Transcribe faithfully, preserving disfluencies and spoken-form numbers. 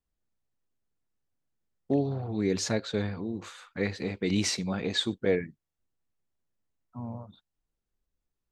Uy, el saxo es, uf, es, es bellísimo, es súper. No,